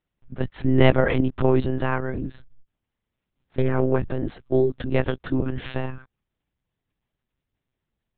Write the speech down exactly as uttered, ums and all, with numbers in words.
but never any poisoned arrows. They are weapons altogether too unfair.